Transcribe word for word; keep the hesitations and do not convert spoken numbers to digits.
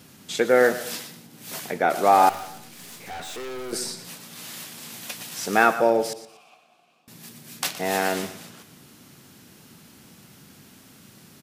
sugar, I got raw cashews, some apples, and